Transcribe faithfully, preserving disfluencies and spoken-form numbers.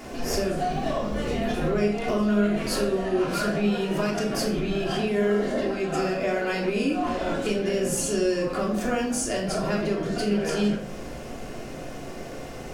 It's a great honor to, to be invited to be here with uh, R N I B in this uh, conference and to have the opportunity